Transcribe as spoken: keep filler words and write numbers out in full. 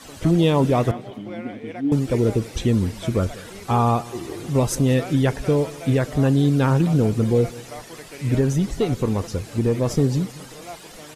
a udělá to, to bude to příjemný, super. A vlastně jak to, jak na ní nahlídnout, nebo kde vzít ty informace, kde vlastně vzít